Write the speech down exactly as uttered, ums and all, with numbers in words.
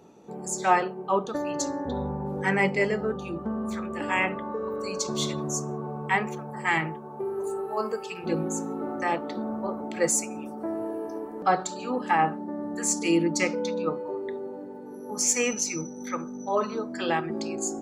Israel out of Egypt, and I delivered you from the hand of the Egyptians and from the hand of all the kingdoms that were oppressing you. But you have this day rejected your God, who saves you from all your calamities